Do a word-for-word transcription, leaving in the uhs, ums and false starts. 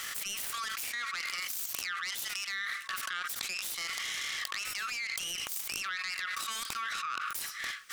faithful and true witness, the originator of God's creation. I know your deeds, that you are neither cold nor hot.